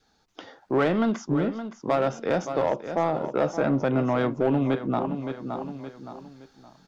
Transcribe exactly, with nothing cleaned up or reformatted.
Raymond Smith war das erste Opfer, das er in seine neue Wohnung mitnahm.